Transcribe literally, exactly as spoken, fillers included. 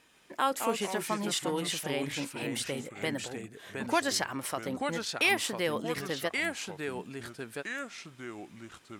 Oud-voorzitter van Historische Vereniging Heemstede-Bennebroek. Een korte samenvatting. In het eerste deel ligt de wet...